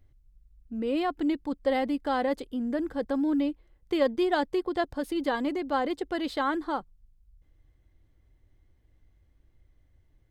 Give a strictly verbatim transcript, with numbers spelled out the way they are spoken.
में अपने पुत्तरै दी कारा च इंधन खतम होने ते अद्धी राती कुतै फसी जाने दे बारे च परेशान हा।